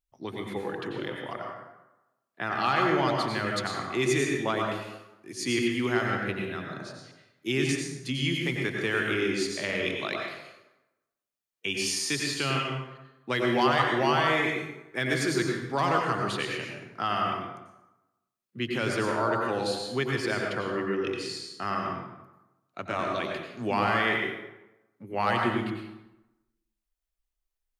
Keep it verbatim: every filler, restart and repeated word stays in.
looking forward to Way of Water. And I want to know, Tom, is it like, see if you have an opinion on this. Is, do you think that there is a, like, a system, like why, why, and this is a broader conversation, um, because there were articles with this Avatar re-release, um, about like, why, why do we,